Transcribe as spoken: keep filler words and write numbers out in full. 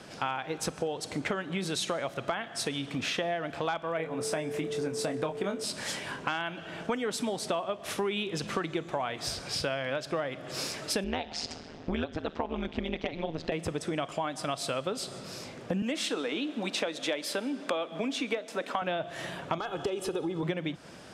Uh, it supports concurrent users straight off the bat, so you can share and collaborate on the same features in the same documents. And when you're a small startup, free is a pretty good price. So that's great. So next, we looked at the problem of communicating all this data between our clients and our servers. Initially, we chose JSON, but once you get to the kind of amount of data that we were going to be